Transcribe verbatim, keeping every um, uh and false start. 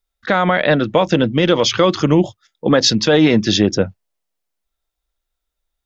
kamer en het bad in het midden was groot genoeg om met z'n tweeën in te zitten.